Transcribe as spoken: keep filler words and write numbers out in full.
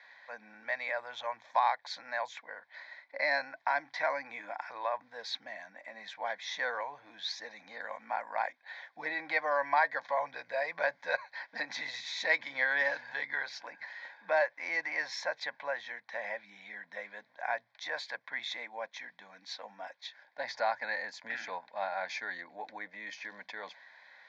and many others on Fox and elsewhere. And I'm telling you, I love this man and his wife Cheryl, who's sitting here on my right. We didn't give her a microphone today, but uh, then she's shaking her head vigorously. But it is such a pleasure to have you here, David. I just appreciate what you're doing so much. Thanks, Doc, and it's mutual, uh, I assure you. We've used your materials